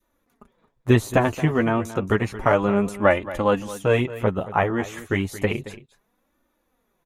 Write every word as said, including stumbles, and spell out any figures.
This statute renounced the British Parliament's right to legislate for the Irish Free State.